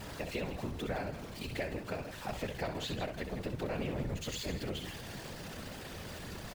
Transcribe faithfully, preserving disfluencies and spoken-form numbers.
de acción cultural y que educa, acercamos el arte contemporáneo en nuestros centros.